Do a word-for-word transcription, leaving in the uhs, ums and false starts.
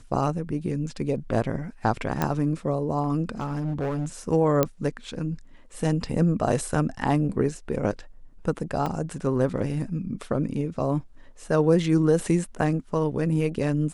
father begins to get better after having for a long time borne sore affliction sent him by some angry spirit, but the gods deliver him from evil. So was Ulysses thankful when he again